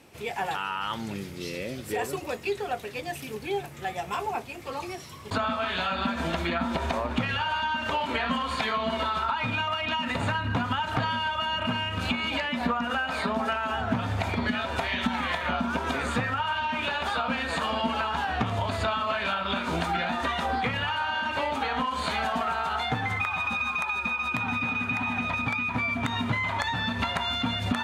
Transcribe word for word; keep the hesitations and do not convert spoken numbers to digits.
Y a la, ah, muy bien. Se hace un huequito, la pequeña cirugía, la llamamos aquí en Colombia. A bailar la cumbia, porque la cumbia emociona. Baila, bailar en Santa Marta, Barranquilla y toda la zona. La cumbia tenera, que se baila sabezona. Vamos a bailar la cumbia, porque la cumbia emociona.